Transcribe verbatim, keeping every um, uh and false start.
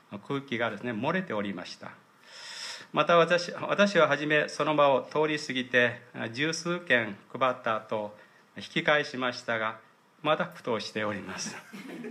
空気がですね、漏れておりました。また私、私ははじめその場を通り過ぎて十数件配った後、引き返しましたが、まだふとしております。